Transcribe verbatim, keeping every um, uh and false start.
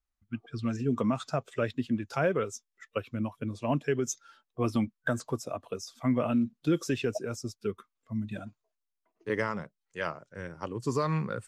mit Personalisierung gemacht habe, vielleicht nicht im Detail, weil das besprechen wir noch während des Roundtables, aber so ein ganz kurzer Abriss. Fangen wir an. Dirk, sich als erstes. Dirk, fangen wir dir an. Sehr gerne. Ja, äh, hallo zusammen.